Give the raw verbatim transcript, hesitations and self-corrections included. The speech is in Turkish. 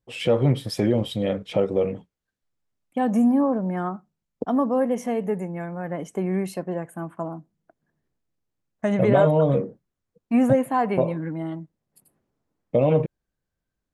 Şey yapıyor musun? Seviyor musun yani şarkılarını? Ya dinliyorum ya. Ama böyle şey de dinliyorum. Böyle işte yürüyüş yapacaksan falan. Hani Ya ben biraz onu yüzeysel dinliyorum yani. ben onu